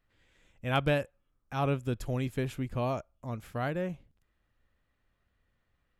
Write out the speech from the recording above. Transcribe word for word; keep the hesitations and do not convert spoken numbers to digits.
And I bet out of the twenty fish we caught on Friday,